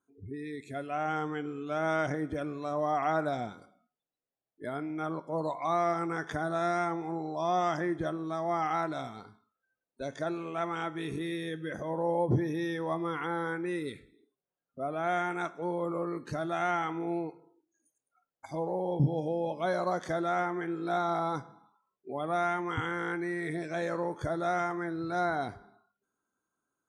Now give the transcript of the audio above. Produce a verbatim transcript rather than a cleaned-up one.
في كلام الله جل وعلا، لأن القرآن كلام الله جل وعلا تكلم به بحروفه ومعانيه، فلا نقول الكلام حروفه غير كلام الله ولا معانيه غير كلام الله،